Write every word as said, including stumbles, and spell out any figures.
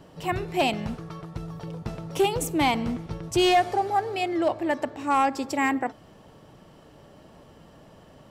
campaign Kingsman ជាក្រុមហ៊ុនមានលក់ផលិតផលជាច្រើន